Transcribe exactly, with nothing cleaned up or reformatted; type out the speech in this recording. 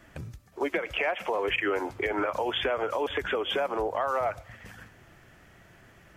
we've got a cash flow issue in in oh seven, oh six, oh seven. Our uh,